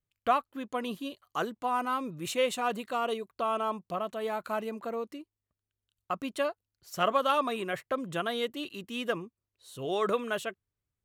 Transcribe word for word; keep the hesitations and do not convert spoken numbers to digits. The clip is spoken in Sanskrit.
स्टाक्विपणिः अल्पानां विशेषाधिकारयुक्तानां परतया कार्यं करोति, अपि च सर्वदा मयि नष्टं जनयति इतीदं सोढुं न शक्।